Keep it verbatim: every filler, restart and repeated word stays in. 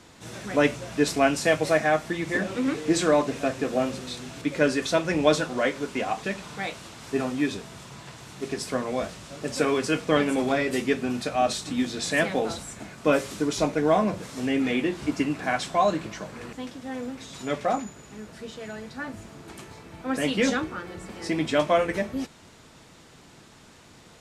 Like this lens samples I have for you here, mm-hmm. these are all defective lenses. Because if something wasn't right with the optic, right. they don't use it. It gets thrown away. And so instead of throwing them away, they give them to us to use as samples. samples. But there was something wrong with it. When they made it, it didn't pass quality control. Thank you very much. No problem. I appreciate all your time. I want to see you jump on this again. See me jump on it again? Yeah.